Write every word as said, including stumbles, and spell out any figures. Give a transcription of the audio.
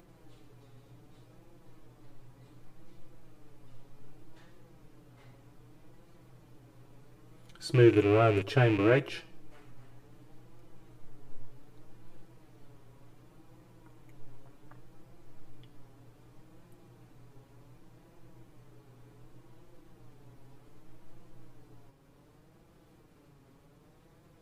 Smooth it around the chamber edge.